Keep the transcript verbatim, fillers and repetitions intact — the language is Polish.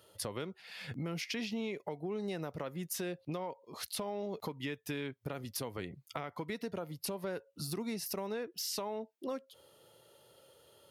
Mężczyźni ogólnie na prawicy no, chcą kobiety prawicowej, a kobiety prawicowe z drugiej strony są no